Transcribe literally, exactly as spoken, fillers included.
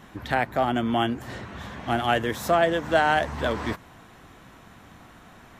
Tack on a month on either side of that. That would be